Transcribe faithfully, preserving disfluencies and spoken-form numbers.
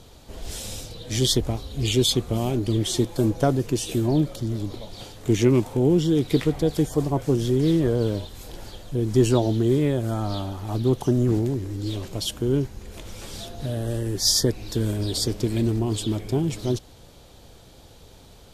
Je sais pas, je sais pas. Donc c'est un tas de questions qui, que je me pose et que peut-être il faudra poser euh, désormais à, à d'autres niveaux, je veux dire, parce que euh, cette, euh, cet événement ce matin, je pense